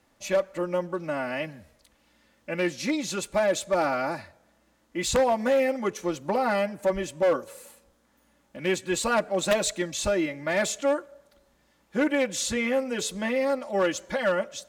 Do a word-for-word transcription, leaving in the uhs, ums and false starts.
chapter number nine. And as Jesus passed by, he saw a man which was blind from his birth. And his disciples asked him, saying, Master, who did sin, this man or his parents,